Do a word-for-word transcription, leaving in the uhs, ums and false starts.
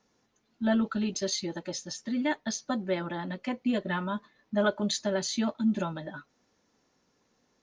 La localització d'aquesta estrella es pot veure en aquest diagrama de la constel·lació Andròmeda.